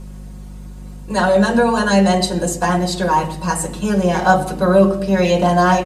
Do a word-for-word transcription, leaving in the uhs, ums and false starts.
Now remember when I mentioned the Spanish-derived Passacaglia of the Baroque period, and I